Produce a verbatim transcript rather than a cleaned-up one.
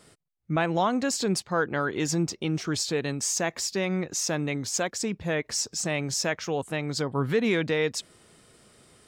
My long-distance partner isn't interested in sexting, sending sexy pics, saying sexual things over video dates,